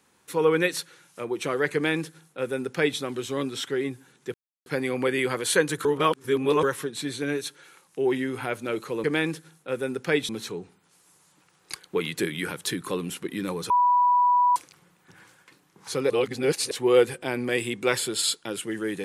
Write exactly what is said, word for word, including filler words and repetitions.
following it, uh, which I recommend, uh, then the page numbers are on the screen, depending on whether you have a centre column with references in it, or you have no column. Recommend, uh, then the page number at all. Well, you do. You have two columns, but you know what. So let the Lord give us this word, and may he bless us as we read it.